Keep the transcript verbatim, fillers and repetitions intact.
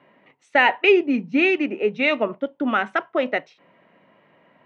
So a ɓeydi jeeɗiɗi e jeegom tottuma sappo e tati.